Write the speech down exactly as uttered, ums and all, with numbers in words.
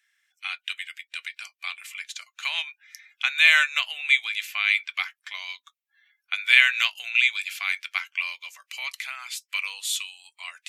at w w w dot banterflix dot com, and there not only will you find the backlog, and there not only will you find the backlog of our podcast, but also our